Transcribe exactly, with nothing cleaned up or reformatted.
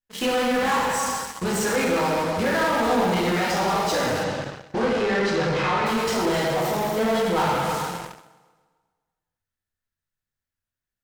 Healing your best. With Cerebral, you're not alone in your mental health journey. We're here to empower you to live a fulfilling life.